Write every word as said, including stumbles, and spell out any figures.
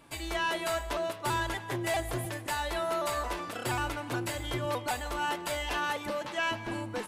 तो भारत देश सजायो राम मंदिर बनवा के आयो जा खूब